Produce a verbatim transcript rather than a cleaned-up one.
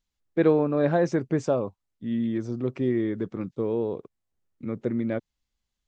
pero no deja de ser pesado y eso es lo que de pronto no termina.